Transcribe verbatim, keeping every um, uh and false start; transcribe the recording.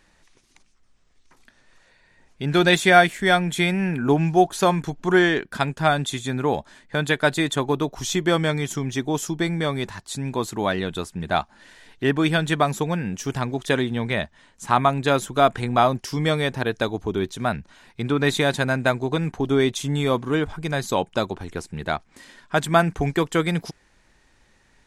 인도네시아 휴양지인 롬복섬 북부를 강타한 지진으로 현재까지 적어도 구십여 명이 숨지고 수백 명이 다친 것으로 알려졌습니다. 일부 현지 방송은 주 당국자를 인용해 사망자 수가 백사십이 명에 달했다고 보도했지만 인도네시아 재난당국은 보도의 진위 여부를 확인할 수 없다고 밝혔습니다. 하지만 본격적인 구...